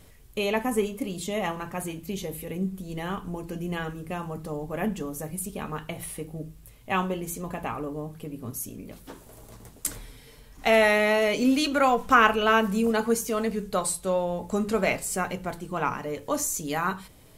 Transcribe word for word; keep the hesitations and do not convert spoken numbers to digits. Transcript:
E la casa editrice è una casa editrice fiorentina molto dinamica, molto coraggiosa, che si chiama F Q e ha un bellissimo catalogo che vi consiglio. Eh, il libro parla di una questione piuttosto controversa e particolare, ossia